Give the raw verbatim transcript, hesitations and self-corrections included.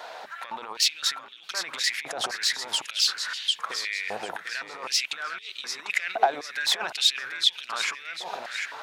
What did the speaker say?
Cuando los vecinos se involucran y clasifican sus residuos en su casa, eh, recuperando lo reciclable y dedican algo de atención a estos seres vivos que nos ayudan